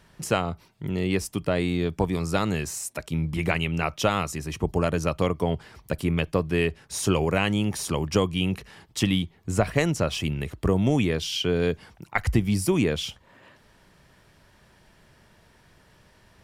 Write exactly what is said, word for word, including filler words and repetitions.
jest tutaj powiązany z takim bieganiem na czas. Jesteś popularyzatorką takiej metody slow running, slow jogging, czyli zachęcasz innych, promujesz, aktywizujesz